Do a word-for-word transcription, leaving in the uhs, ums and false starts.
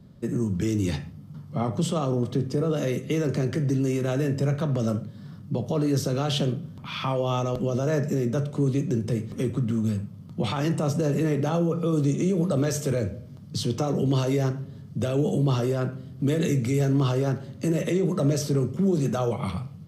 inuu beeniya waxa ku soo aruurtay tirada ay ciidankan ka dilnay yiraahdeen tira ka badan boqol iyo sagaashan xawaalo wadareed inay dadkoodii dhintay ay ku duugeen waxa intaas dheer inay dhaawacoodii iyagu dhameystireen isbitaal uma hayaan daawo uma hayaan meel ay geeyaan ma hayaan inay iyagu dhameystireen kuwoodii dhaawac ahaa